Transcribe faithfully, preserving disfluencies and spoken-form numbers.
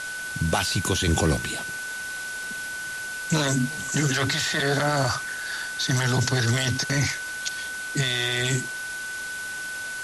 básicos en Colombia. No, yo, yo quisiera, si me lo permite, eh,